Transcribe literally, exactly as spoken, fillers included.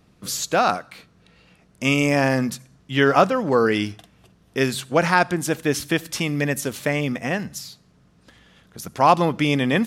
stuck. And your other worry is what happens if this fifteen minutes of fame ends? Because the problem with being an